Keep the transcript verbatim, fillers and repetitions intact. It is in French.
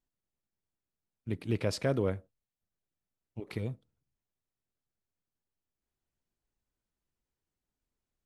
Les, les cascades, ouais. Ok.